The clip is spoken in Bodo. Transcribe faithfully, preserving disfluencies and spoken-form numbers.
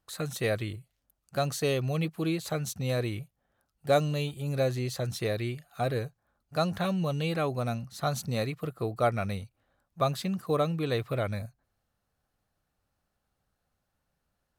सानसेयारि, गांसे मणिपुरी सानस्नियारि, गांनै इंराजि सानसेयारि आरो गांथाम मोन्नै राव गोनां सानस्नियारिफोरखौ गारनानै बांसिन खौरां बिलाइफोरानो